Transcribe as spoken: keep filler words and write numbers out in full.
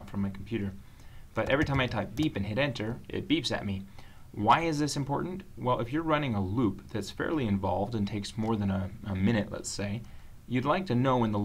from my computer. But every time I type beep and hit enter, it beeps at me. Why is this important? Well, if you're running a loop that's fairly involved and takes more than a, a minute, let's say, you'd like to know when the